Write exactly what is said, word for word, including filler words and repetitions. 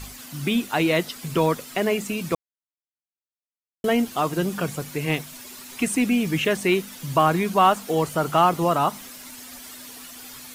B I H dot N I C dot online आवेदन कर सकते हैं। किसी भी विषय से बारहवीं पास और सरकार द्वारा